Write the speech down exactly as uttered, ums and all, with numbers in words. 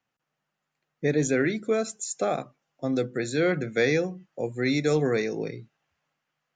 It is a request stop on the preserved Vale of Rheidol Railway.